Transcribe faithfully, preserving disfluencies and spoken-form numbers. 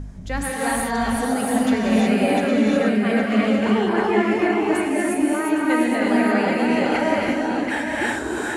Just left the only country day, you're kind of thinking, oh, yeah, yeah, this is life, and then they're like,